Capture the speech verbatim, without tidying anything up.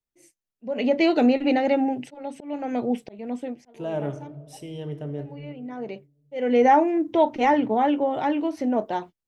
Bueno, ya te digo que a mí el vinagre mu- solo, solo no me gusta. Yo no soy, salvo en la Claro, salsa, sí, a mí no soy muy también. de vinagre. Pero le da un toque, algo, algo, algo se nota.